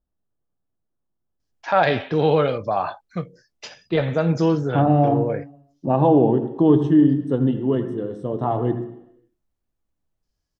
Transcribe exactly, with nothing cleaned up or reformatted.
太多了吧？两张桌子很多哎、他然后我过去整理位置的时候，他还会